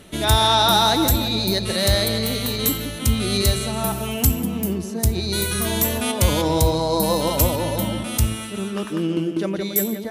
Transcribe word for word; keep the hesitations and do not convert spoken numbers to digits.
chăm riêng